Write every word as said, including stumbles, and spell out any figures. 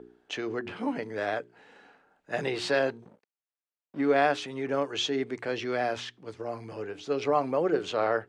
two were doing that. And he said, you ask and you don't receive because you ask with wrong motives. Those wrong motives are